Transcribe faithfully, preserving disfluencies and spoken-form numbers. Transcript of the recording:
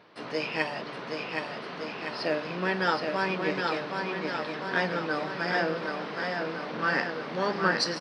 They had, they had, they had. So he might not so find it again. Find it again. I don't know. I don't know. I don't know. My Walmart is